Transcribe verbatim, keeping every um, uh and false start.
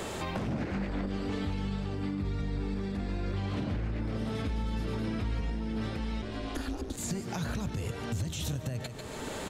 Chlapci a chlapy ve čtvrtek